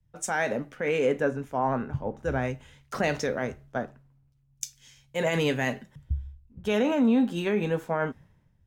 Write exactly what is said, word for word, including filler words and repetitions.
outside and pray it doesn't fall and hope that I clamped it right. But in any event, getting a new gi or uniform